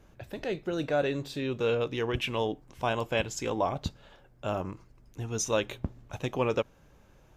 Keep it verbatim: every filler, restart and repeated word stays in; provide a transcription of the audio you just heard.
I think I really got into the the original Final Fantasy a lot. Um, it was like I think one of the